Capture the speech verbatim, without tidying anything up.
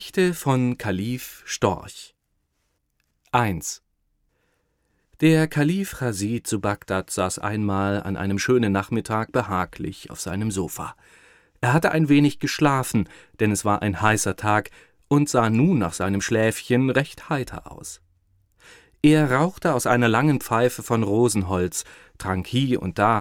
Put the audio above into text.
Geschichte von Kalif Storch. eins. Der Kalif Chasid zu Bagdad saß einmal an einem schönen Nachmittag behaglich auf seinem Sofa. Er hatte ein wenig geschlafen, denn es war ein heißer Tag, und sah nun nach seinem Schläfchen recht heiter aus. Er rauchte aus einer langen Pfeife von Rosenholz, trank hie und da